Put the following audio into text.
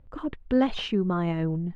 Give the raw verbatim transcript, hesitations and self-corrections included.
God bless you, my own.